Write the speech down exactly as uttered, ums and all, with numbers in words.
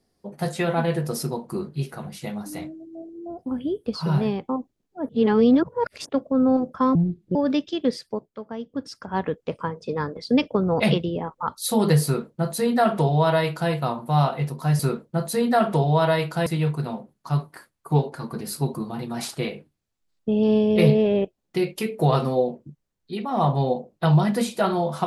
立ち寄られるとすごくいいかもしれません。うん、あ、いいですはい。ね。あ、じゃあ、犬ヶ崎とこの観光できるスポットがいくつかあるって感じなんですね、このエえ、リアは。そうです。夏になると大洗海岸は、えっと、海水、夏になると大洗海水浴の観光客ですごく埋まりまして、ええ、ー、で、結構あの、今はもう、あ毎年あの、